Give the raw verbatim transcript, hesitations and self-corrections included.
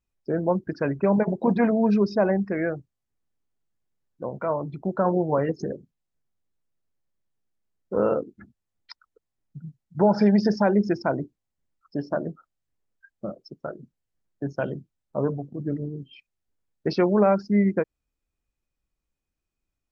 C'est une bonne spécialité. On met beaucoup d'huile rouge aussi à l'intérieur. Donc, quand- du coup, quand vous voyez, c'est... euh, bon, c'est oui, c'est salé, c'est salé. C'est salé. Ouais, c'est salé. C'est salé. Avec beaucoup d'huile rouge. Et chez vous, là, si